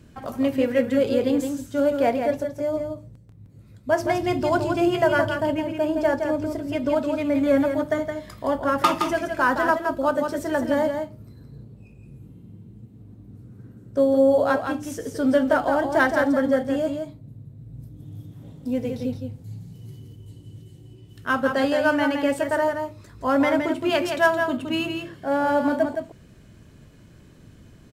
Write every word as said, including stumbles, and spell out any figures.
आप अपने फेवरेट जो इयररिंग्स जो है कैरी कर सकते हो। बस मैं ये दो चीजें ही लगा के कभी भी कहीं जाती हूँ तो सिर्फ ये दो चीजें मेरे लिए एनफ होता है। और काफी अच्छी जगह काजल आपका बहुत अच्छे से लग जाए तो आपकी सुंदरता और चार चांद बढ़ जाती है। ये देखिए, आप बताइएगा मैंने कैसे करा है। और मैंने कुछ भी एक्स्ट्रा कुछ भी आ, मतलब